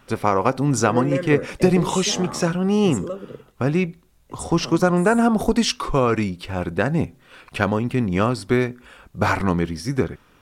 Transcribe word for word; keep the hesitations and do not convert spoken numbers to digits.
فراغت اون زمانیه که داریم خوش میگذرونیم، ولی خوش گذروندن هم خودش کاری کردنه، کما اینکه نیاز به برنامه ریزی داره.